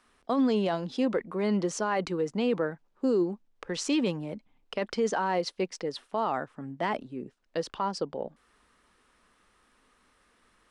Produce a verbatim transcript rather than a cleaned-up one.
Only young Hubert grinned aside to his neighbor, who, perceiving it, kept his eyes fixed as far from that youth as possible.